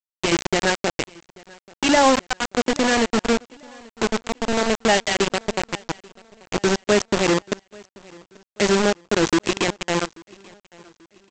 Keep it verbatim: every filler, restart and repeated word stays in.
Y la otra más profesional, nosotros nosotros una mezcla de área matemática. Entonces puedes coger eso es muy pros y